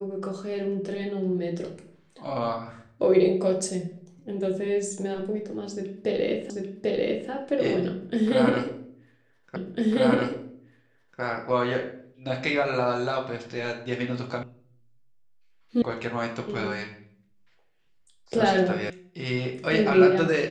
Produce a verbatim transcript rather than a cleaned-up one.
Tengo que coger un tren o un metro Ah, o ir en coche. Entonces me da un poquito más de pereza, de pereza, pero eh, bueno. claro, claro, claro. Bueno, yo, no es que iba al lado al lado, pero estoy a diez minutos caminando. En cualquier momento puedo ir. Eso sí está Claro, bien. Y oye, hablando envidia. de,